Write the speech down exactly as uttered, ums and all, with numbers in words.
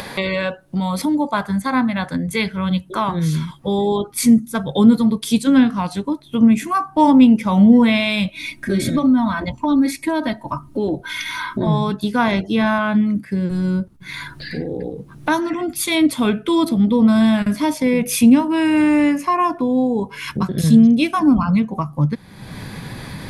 뭐 선고받은 사람이라든지 그러니까 음. 어 진짜 뭐 어느 정도 기준을 가지고 좀 흉악범인 경우에 그 음. 십억 명 안에 포함을 시켜야 될 것 같고 음. 어 네가 얘기한 그 뭐 빵을 훔친 절도 정도는 사실 징역을 살아도 막 긴 기간은 아닐 것 같거든.